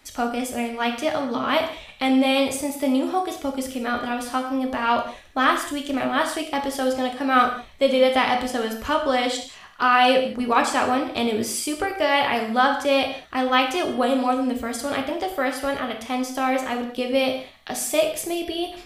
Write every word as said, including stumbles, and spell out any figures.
Pocus, and I liked it a lot. And then since the new Hocus Pocus came out that I was talking about last week, and my last week episode was going to come out the day that that episode was published, I we watched that one and it was super good. I loved it. I liked it way more than the first one. I think the first one out of ten stars, I would give it a six maybe.